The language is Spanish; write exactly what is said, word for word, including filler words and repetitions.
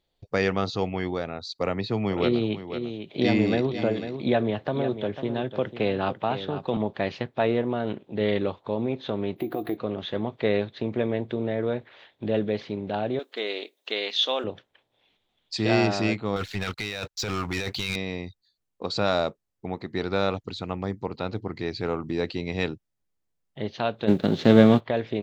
Spider-Man son muy buenas, para mí son muy buenas. Y, y a mí me Y, gustó el- y a mí hasta me gustó el final porque da paso como que a ese Spider-Man de los cómics o mítico que conocemos que es simplemente un héroe del vecindario que, que es solo. O sí, sí, sea, como al final que ya se le olvida quién es, o sea, como que pierde a las personas más importantes porque se le olvida quién es él. exacto, entonces vemos que al final